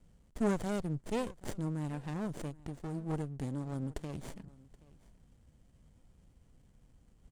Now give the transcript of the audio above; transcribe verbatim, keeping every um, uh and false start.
To have had him fixed, no matter how effectively, would have been a limitation.